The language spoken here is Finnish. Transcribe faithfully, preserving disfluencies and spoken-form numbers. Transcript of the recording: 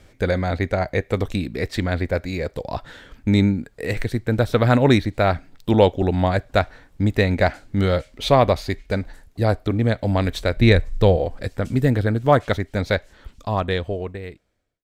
käsittelemään sitä, että toki etsimään sitä tietoa. Niin ehkä sitten tässä vähän oli sitä tulokulmaa, että mitenkä myö saata sitten jaettu nimenomaan nyt sitä tietoa, että mitenkä se nyt vaikka sitten se A D H D